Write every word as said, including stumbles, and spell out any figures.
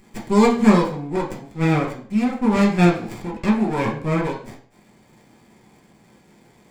God tells them what to flower, beautiful white houses from everywhere in Bible.